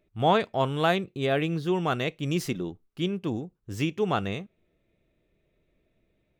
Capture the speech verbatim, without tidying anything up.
মই অনলাইন ইয়েৰিংযোৰ মানে কিনিছিলোঁ কিন্তু যিটো মানে